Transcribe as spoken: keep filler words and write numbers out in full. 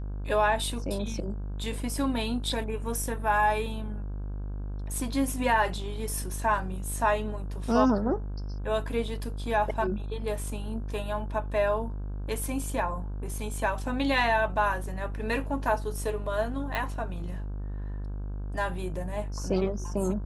Eu acho Sim, que sim. dificilmente ali você vai se desviar disso, sabe? Sair muito fora. Aham. Eu acredito que a família, assim, tenha um papel essencial. Essencial. Família é a base, né? O primeiro contato do ser humano é a família na vida, né? Quando ele Sim, nasce. sim.